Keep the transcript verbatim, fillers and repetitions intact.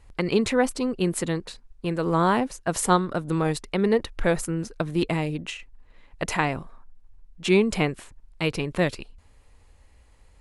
an interesting incident in the lives of some of the most eminent persons of the age. A tale. June tenth, eighteen thirty.